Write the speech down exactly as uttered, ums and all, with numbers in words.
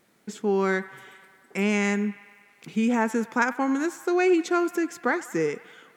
for, and he has his platform, and this is the way he chose to express it.